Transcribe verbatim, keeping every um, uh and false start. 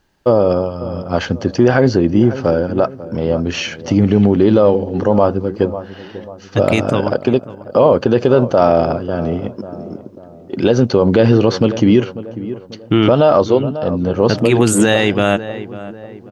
عشان تبتدي حاجة زي دي فلا، هي مش بتيجي من يوم وليلة وعمرها ما هتبقى كده. اكيد طبعا. فكده اه كده كده انت يعني لازم تبقى مجهز راس مال كبير. امم فانا اظن ان الراس مال هتجيبه الكبير ازاي بقى؟